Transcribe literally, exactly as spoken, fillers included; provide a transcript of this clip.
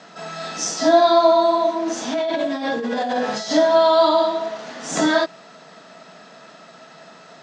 Stones hanging out the love show.